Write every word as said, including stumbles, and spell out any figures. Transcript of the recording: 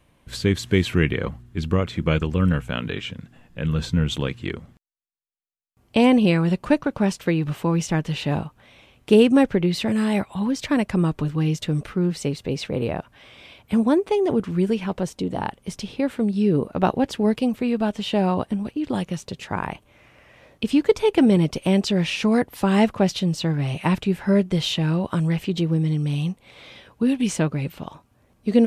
Safe Space Radio is brought to you by the Lerner Foundation and listeners like you. Anne here with a quick request for you before we start the show. Gabe, my producer, and I are always trying to come up with ways to improve Safe Space Radio. And one thing that would really help us do that is to hear from you about what's working for you about the show and what you'd like us to try. If you could take a minute to answer a short five-question survey after you've heard this show on refugee women in Maine, we would be so grateful. You can